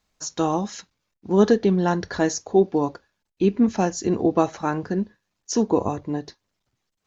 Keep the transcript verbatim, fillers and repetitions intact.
Das Dorf wurde dem Landkreis Coburg, ebenfalls in Oberfranken, zugeordnet.